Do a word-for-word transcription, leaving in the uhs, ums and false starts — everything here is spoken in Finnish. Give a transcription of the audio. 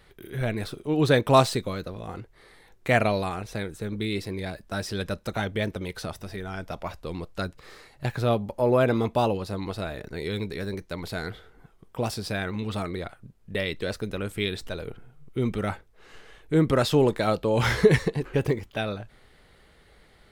yhden ja usein klassikoita vaan kerrallaan sen, sen biisin, ja, tai sille totta kai pientä miksausta siinä aina tapahtuu, mutta et, ehkä se on ollut enemmän paluu semmoiseen jotenkin tämmöiseen klassiseen musan ja day-työskentelyyn, fiilistelyyn, ympyrä, ympyrä sulkeutuu, jotenkin tälleen.